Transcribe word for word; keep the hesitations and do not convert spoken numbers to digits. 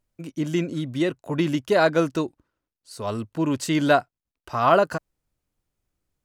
ಇಲ್ಲಿನ್ ಈ ಬಿಯರ್ ಕುಡಿಲಿಕ್ಕೇ ಆಗಲ್ತು, ಸ್ವಲ್ಪೂ ರುಚಿ ಇಲ್ಲ, ಭಾಳ ಖ.